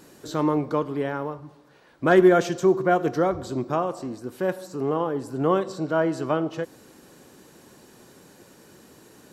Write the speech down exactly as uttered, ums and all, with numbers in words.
some ungodly hour. Maybe I should talk about the drugs and parties, the thefts and lies, the nights and days of unchecked